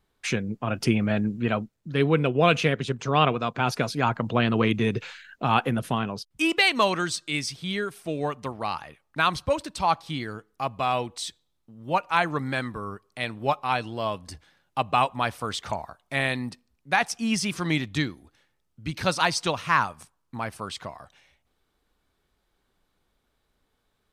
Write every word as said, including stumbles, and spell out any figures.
on a team, and you know they wouldn't have won a championship in Toronto without Pascal Siakam playing the way he did uh, in the finals. eBay Motors is here for the ride. Now I'm supposed to talk here about what I remember and what I loved about my first car, and that's easy for me to do because I still have my first car.